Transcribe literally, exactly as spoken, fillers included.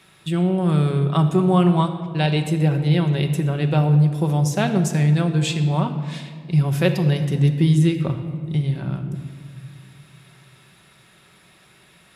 Euh, un peu moins loin. Là, l'été dernier, on a été dans les Baronnies provençales, donc c'est à une heure de chez moi. Et en fait, on a été dépaysés, quoi. Et, euh,